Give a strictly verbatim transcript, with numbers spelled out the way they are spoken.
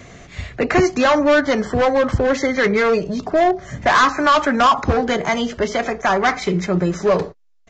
Because downwards and forward forces are nearly equal, the astronauts are not pulled in any specific direction, so they float.